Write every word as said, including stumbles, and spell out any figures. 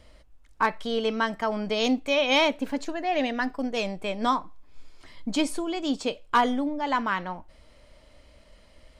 A chi le manca un dente, eh, ti faccio vedere, mi manca un dente, no. Gesù le dice allunga la mano.